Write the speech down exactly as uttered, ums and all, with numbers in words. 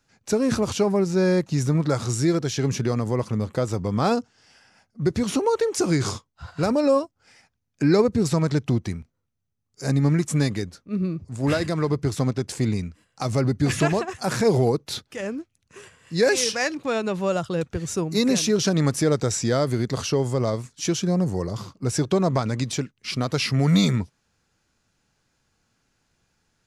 צריך לחשוב על זה כהזדמנות להחזיר את השירים של יונה וולך למרכז הבמה, בפרסומות אם צריך. למה לא? לא בפרסומת לטוטים. אני ממליץ נגד. ואולי גם לא בפרסומת לתפילין. אבל בפרסומות אחרות, כן. יש... אין כמו יונה וולך לפרסום. הנה שיר שאני מציע לתעשייה האווירית לחשוב עליו, שיר של יונה וולך, לסרטון הבא, נגיד של שנת ה-שמונים.